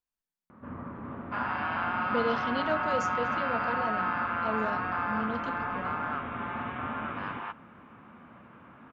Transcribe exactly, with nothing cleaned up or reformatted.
Bere generoko espezie bakarra da, hau da, monotipikoa.